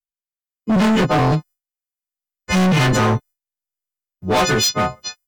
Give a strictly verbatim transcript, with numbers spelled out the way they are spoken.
Notable. Panhandle. Waterspout.